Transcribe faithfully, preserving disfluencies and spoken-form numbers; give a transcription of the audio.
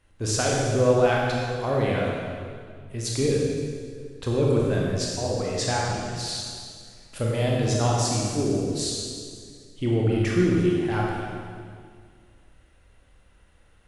The sight of the elect Arya is good. To live with them is always happiness. If a man does not see fools, he will be truly happy.